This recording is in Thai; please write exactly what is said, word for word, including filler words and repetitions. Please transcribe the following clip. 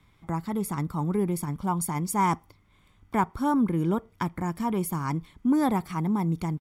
ราคาโดยสารของเรือโดยสารคลองแสนแสบปรับเพิ่มหรือลดอัตราค่าโดยสารเมื่อราคาน้ำมันมีการ